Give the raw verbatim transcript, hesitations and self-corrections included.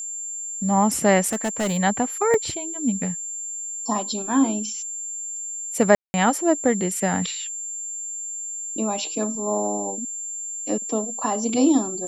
Nossa, essa Catarina tá forte, hein, amiga? Tá demais. Você vai ganhar ou você vai perder, você acha? Eu acho que eu vou. Eu tô quase ganhando.